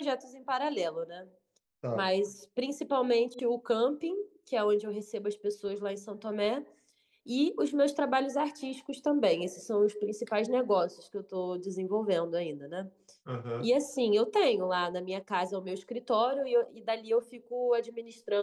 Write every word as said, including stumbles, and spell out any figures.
projetos em paralelo, né? Tá. Mas principalmente o camping, que é onde eu recebo as pessoas lá em São Tomé, e os meus trabalhos artísticos também. Esses são os principais negócios que eu estou desenvolvendo ainda, né? Uhum. E assim, eu tenho lá na minha casa o meu escritório e, eu, e dali eu fico administrando